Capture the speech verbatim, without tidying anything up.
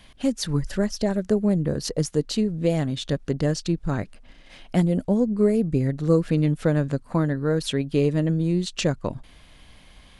Heads were thrust out of the windows as the two vanished up the dusty pike, and an old graybeard loafing in front of the corner grocery gave an amused chuckle.